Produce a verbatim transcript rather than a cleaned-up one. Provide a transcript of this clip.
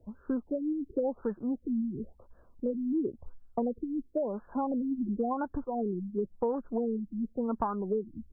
His flaming pulse was east and east, like youth, and a king's force, hounding him down at his army with both wings beating upon the wind.